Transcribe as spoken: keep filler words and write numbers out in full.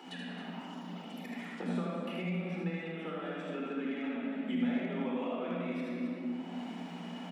Some king's names are mentioned at the beginning. You may know a lot about these.